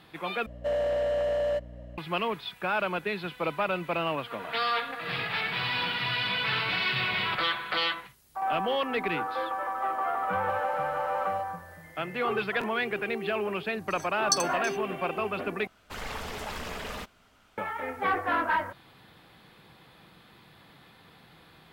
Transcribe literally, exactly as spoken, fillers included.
I com que els menuts que ara mateix es preparen per anar a l'escola. Amunt i crits. Em diuen des d'aquest moment que tenim ja algun ocell preparat al telèfon per tal d'establir...